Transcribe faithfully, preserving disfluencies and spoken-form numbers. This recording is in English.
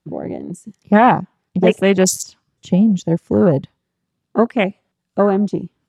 organs. Yeah. I guess like, they just change. They're fluid. Okay. O M G.